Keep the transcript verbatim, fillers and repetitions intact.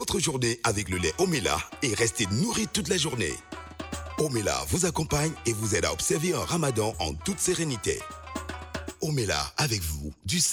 Votre journée avec le lait Omela et restez nourri toute la journée. Omela vous accompagne et vous aide à observer un ramadan en toute sérénité. Omela avec vous, du